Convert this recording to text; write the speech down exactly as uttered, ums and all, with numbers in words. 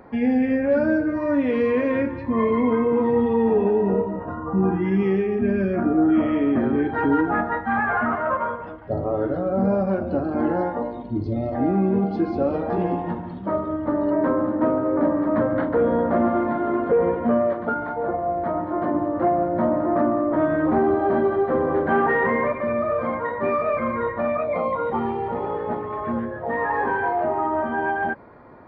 तारा तारा जानू छ साथी